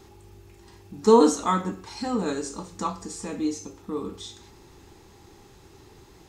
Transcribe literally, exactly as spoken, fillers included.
Those are the pillars of Doctor Sebi's approach.